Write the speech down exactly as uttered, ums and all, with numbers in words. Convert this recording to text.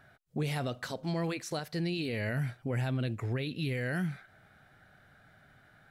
We have a couple more weeks left in the year. We're having a great year.